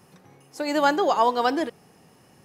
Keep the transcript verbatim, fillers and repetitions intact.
so இது வந்து அவங்க வந்து